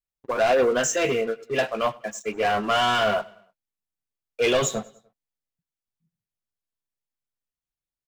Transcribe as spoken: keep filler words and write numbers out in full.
temporada de una serie, no sé si la conozcas, se llama El Oso.